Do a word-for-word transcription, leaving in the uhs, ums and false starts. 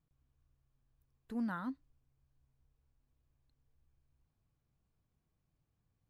Tu na